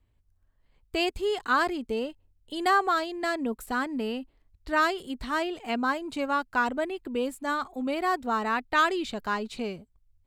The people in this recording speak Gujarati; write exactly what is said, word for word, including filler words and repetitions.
તેથી આ રીતે ઇનામાઇનના નુકસાનને ટ્રાયઈથાઇલએમાઇન જેવા કાર્બનિક બેઝના ઉમેરા દ્વારા ટાળી શકાય છે.